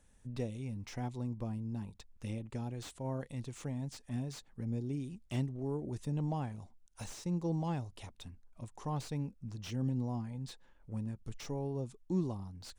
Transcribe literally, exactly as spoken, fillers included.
day, and traveling by night, they had got as far into France as Remilly, and were within a mile, a single mile, Captain, of crossing the German lines, when a patrol of Uhlans